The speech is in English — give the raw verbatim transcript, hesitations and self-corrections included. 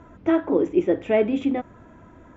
Tacos is a traditional